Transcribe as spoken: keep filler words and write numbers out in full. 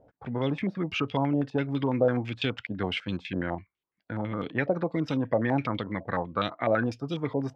Próbowaliśmy sobie przypomnieć, jak wyglądają wycieczki do Oświęcimia. Yy, ja tak do końca nie pamiętam tak naprawdę, ale niestety wychodzę z